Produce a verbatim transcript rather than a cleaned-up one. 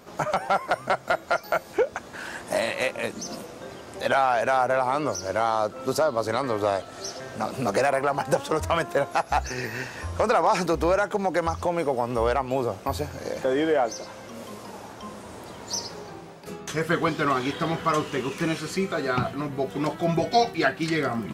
eh, eh, era, era relajando, era, tú sabes, vacilando, ¿sabes? No, no quería reclamarte absolutamente nada. Contra, pa, tú, tú eras como que más cómico cuando eras mudo, no sé. Eh. Te di de alta. Jefe, cuéntenos, aquí estamos para usted. ¿Qué usted necesita? Ya nos, nos convocó y aquí llegamos.